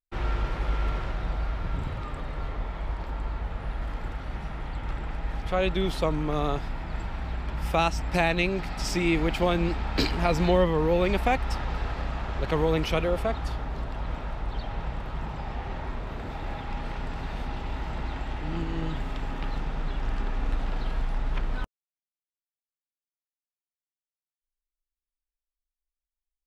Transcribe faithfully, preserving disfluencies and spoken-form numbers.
Try to do some uh, fast panning to see which one has more of a rolling effect, like a rolling shutter effect.